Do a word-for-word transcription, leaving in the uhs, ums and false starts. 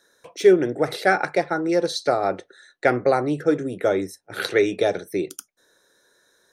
Fortiwn yn gwella ac ehangu'r ystâd gan blannu coedwigoedd a chreu gerddi.